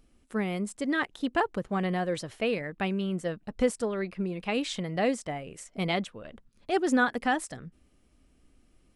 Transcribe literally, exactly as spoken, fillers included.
friends did not keep up with one another's affair by means of epistolary communication in those days in Edgewood. It was not the custom.